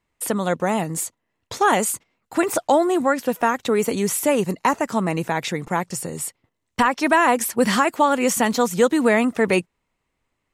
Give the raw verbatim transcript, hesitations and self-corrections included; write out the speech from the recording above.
similar brands. Plus, Quince only works with factories that use safe and ethical manufacturing practices. Pack your bags with high-quality essentials you'll be wearing for vacation.